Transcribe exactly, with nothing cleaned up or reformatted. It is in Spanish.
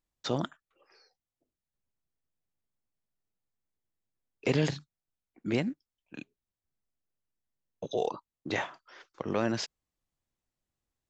So, ¿era el- bien? Oh, ya, por lo menos